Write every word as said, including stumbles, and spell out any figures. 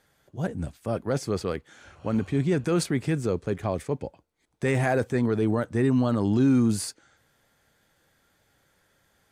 what in the fuck? The rest of us were like, wanting to puke. Yeah, those three kids, though, played college football. They had a thing where they weren't, they didn't want to lose